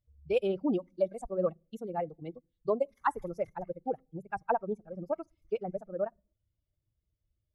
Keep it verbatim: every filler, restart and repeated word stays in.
de eh, junio, la empresa proveedora hizo llegar el documento donde hace conocer a la prefectura, en este caso a la provincia a través de nosotros, que la empresa proveedora